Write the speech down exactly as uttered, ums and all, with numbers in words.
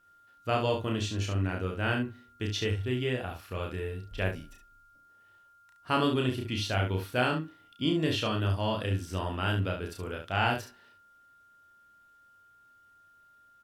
و واکنش نشان ندادن به چهره افراد جدید. همانگونه که پیشتر گفتم، این نشانه ها الزاماً و به طور قطع